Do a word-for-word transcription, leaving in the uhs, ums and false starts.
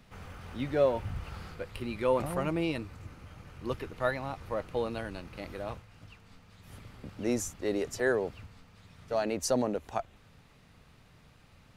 You go, but can you go in oh. front of me and look at the parking lot before I pull in there and then can't get out? These idiots here will... So I need someone to...